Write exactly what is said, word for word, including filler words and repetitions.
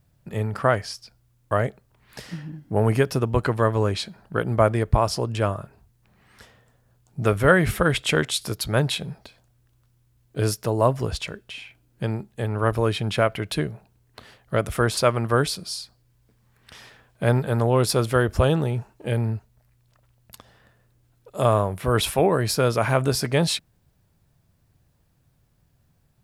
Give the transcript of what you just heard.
in Christ, right? Mm-hmm. When we get to the book of Revelation, written by the Apostle John, the very first church that's mentioned is the loveless church in, in Revelation chapter two, right? The first seven verses. And and the Lord says very plainly in uh, verse four, he says, I have this against you.